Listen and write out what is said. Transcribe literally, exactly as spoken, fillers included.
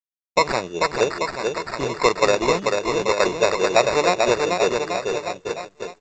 Poc després, s'incorporaria per localitzar la càpsula i el